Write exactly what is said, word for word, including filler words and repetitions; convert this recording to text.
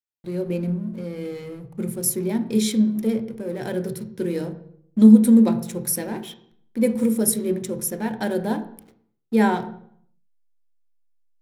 oluyor benim e, kuru fasulyem. Eşim de böyle arada tutturuyor. Nohutumu bak çok sever. Bir de kuru fasulyemi çok sever. Arada ya